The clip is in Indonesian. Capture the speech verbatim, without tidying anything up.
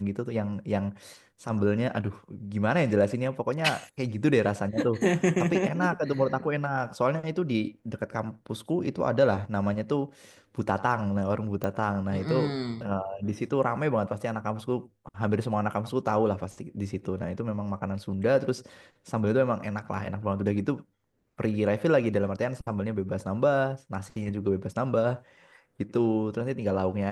gitu tuh yang yang sambelnya, aduh gimana ya jelasinnya, pokoknya kayak gitu deh rasanya tuh. Tapi enak, itu menurut aku enak. Soalnya itu di dekat kampusku itu adalah namanya tuh Butatang, nah warung Butatang. Nah itu Mm-mm. eh, di situ ramai banget pasti anak kampusku, hampir semua anak kampusku tahu lah pasti di situ. Nah itu memang makanan Sunda, terus sambal itu memang enak lah, enak banget udah gitu. Free refill lagi dalam artian sambalnya bebas nambah, nasinya juga bebas nambah gitu. Terus nanti tinggal lauknya